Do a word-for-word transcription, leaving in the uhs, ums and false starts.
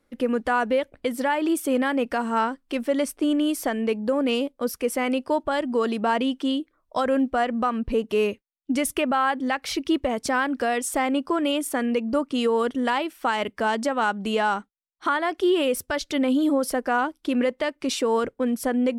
کے مطابق اسرائیلی سینا نے کہا کہ فلسطینی سندگدوں نے اس کے سینکوں پر گولی باری کی اور ان پر بم پھینکے، جس کے بعد لکش کی پہچان کر سینکوں نے سندگدوں کی اور لائیو فائر کا جواب دیا۔ حالانکہ یہ اسپشٹ نہیں ہو سکا کہ مرتک کشور ان سندگدوں